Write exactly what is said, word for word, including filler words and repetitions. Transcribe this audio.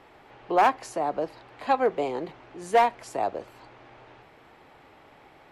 Black Sabbath cover band Zach Sabbath.